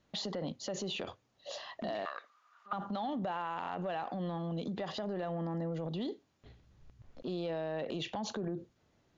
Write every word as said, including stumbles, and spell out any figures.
cette année, ça c'est sûr. Euh, maintenant, bah voilà, on, en, on est hyper fiers de là où on en est aujourd'hui. Et, euh, et je pense que le